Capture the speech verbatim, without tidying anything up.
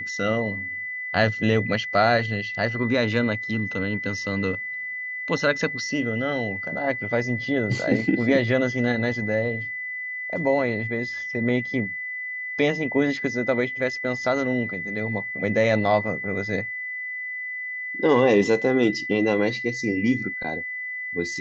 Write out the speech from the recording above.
ficção. Aí eu leio algumas páginas, aí eu fico viajando naquilo também, pensando, pô, será que isso é possível? Não, caraca, faz sentido. Aí fico viajando assim na- nas ideias. É bom, aí, às vezes você meio que pensa em coisas que você talvez tivesse pensado nunca, entendeu? Uma, uma ideia nova pra você. Não, é, exatamente. E ainda mais que, assim, livro, cara. Você